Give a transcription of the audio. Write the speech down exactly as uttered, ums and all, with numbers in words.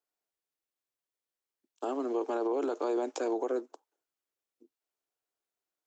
اه، ما انا ب- ما أنا بقول لك اه، يبقى انت مجرد.